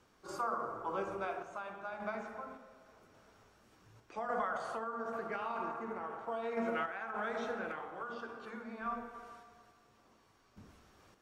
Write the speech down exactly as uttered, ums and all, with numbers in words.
Serve. Well, isn't that the same thing, basically? Part of our service to God is giving our praise and our adoration and our worship to Him.